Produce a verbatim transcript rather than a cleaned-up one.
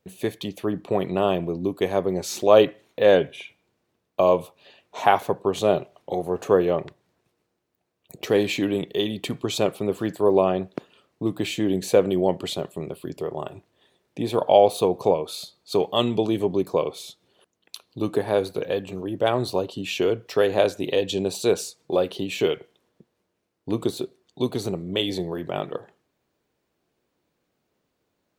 fifty-three point nine, with Luka having a slight edge of half a percent over Trae Young. Trae is shooting eighty-two percent from the free throw line. Luka shooting seventy-one percent from the free throw line. These are all so close, so unbelievably close. Luka has the edge in rebounds like he should. Trae has the edge in assists like he should. Luka's, Luka's an amazing rebounder.